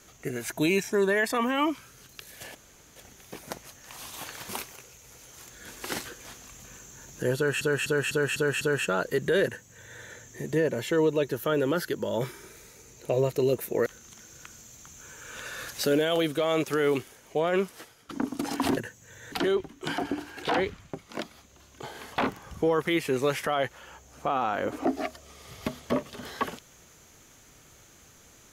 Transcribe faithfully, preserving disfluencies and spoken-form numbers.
Did it squeeze through there somehow? There's our, our, our, our, our, our shot. It did. It did. I sure would like to find the musket ball. I'll have to look for it. So now we've gone through one, two, three, four pieces. Let's try five.